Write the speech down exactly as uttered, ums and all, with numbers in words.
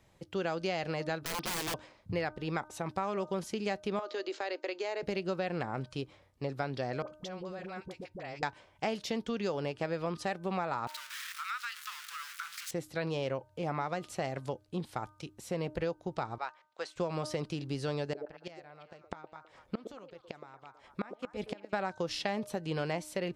Lettura odierna è dal Vangelo. Nella prima, San Paolo consiglia a Timoteo di fare preghiere per i governanti. Nel Vangelo c'è un governante che prega. È il centurione che aveva un servo malato. Amava il popolo, anche se straniero, e amava il servo, infatti se ne preoccupava. Quest'uomo sentì il bisogno della preghiera, nota il Papa, non solo perché amava, ma anche perché aveva la coscienza di non essere il